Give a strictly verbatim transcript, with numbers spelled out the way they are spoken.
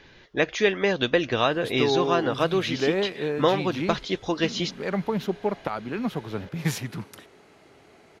L'actuel maire de Belgrade è Zoran Radojicic, eh, membro Gigi, du Parti progressiste. Era un po' insopportabile, non so cosa ne pensi tu.